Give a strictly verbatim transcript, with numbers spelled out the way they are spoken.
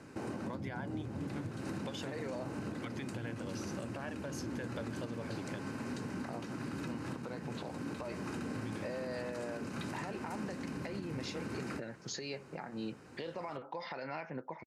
راضي عني بشرب ايوه مرتين ثلاثه بس. انت عارف بقى الستات بقى بيخلوا الواحد يتكلم. اه ربنا يكون في عونك. طيب آه هل عندك اي مشاكل تنفسيه يعني غير طبعا الكحه؟ لان انا عارف ان الكحه